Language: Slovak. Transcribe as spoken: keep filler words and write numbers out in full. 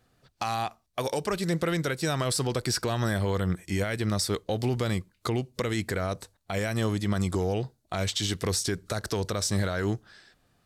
A oproti tým prvým tretinám ja som bol taký sklamaný a hovorím, ja idem na svoj obľúbený klub prvýkrát a ja neuvidím ani gól a ešte, že proste takto otrasne hrajú.